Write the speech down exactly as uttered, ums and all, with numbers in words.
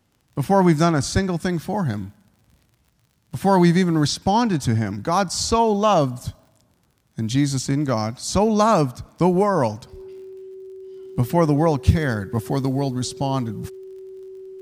before we've done a single thing for him, before we've even responded to him. God so loved, and Jesus in God, so loved the world before the world cared, before the world responded,